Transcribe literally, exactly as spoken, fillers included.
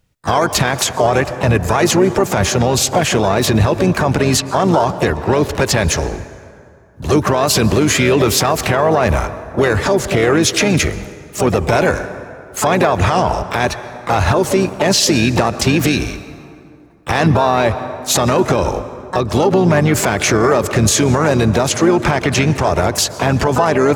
Our tax, audit, and advisory professionals specialize in helping companies unlock their growth potential. Blue Cross and Blue Shield of South Carolina, where healthcare is changing for the better. Find out how at a healthy s c dot t v. And by Sunoco, a global manufacturer of consumer and industrial packaging products and provider of